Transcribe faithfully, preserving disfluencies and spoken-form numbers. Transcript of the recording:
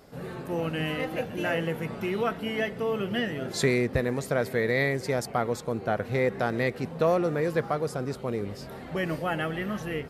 Con eh, la, el efectivo aquí hay todos los medios. Sí, tenemos transferencias, pagos con tarjeta, Nequi, todos los medios de pago están disponibles. Bueno, Juan, háblenos de